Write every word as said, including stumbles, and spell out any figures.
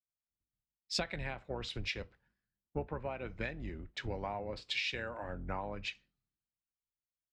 Second half horsemanship will provide a venue to allow us to share our knowledge